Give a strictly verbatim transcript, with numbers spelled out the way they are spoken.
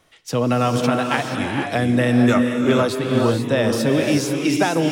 So and then I was trying to at you, and then yeah. realised that you weren't there. So is is that all